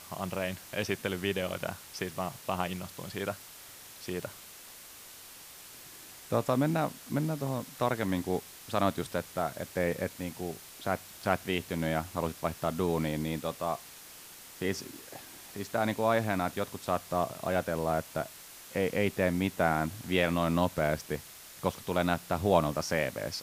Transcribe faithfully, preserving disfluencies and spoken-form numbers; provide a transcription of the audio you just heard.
Andrein esittelyvideoita ja siitä mä vähän innostuin siitä. siitä. Tota, mennään mennään tuohon tarkemmin, kun sanoit just, että et ei, et niinku, sä, et, sä et viihtynyt ja halusit vaihtaa duuniin, niin tota, siis, siis tää niinku aiheena, että jotkut saattaa ajatella, että ei, ei tee mitään vielä noin nopeasti, koska tulee näyttää huonolta C V:ssä.